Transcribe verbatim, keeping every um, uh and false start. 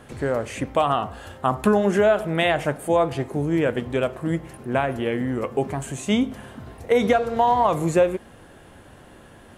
Que euh, je ne suis pas un, un plongeur, mais à chaque fois que j'ai couru avec de la pluie, là, il n'y a eu euh, aucun souci. Également, vous avez